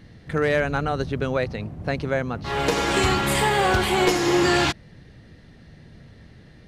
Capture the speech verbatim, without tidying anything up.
career, and I know that you've been waiting. Thank you very much.